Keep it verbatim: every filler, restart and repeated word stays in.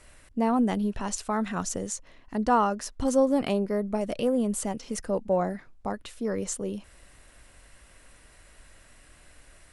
Now and then he passed farmhouses, and dogs, puzzled and angered by the alien scent his coat bore, barked furiously.